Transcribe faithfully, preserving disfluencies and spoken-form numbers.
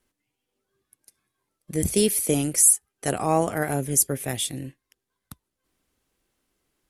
The thief thinks that all are of his profession.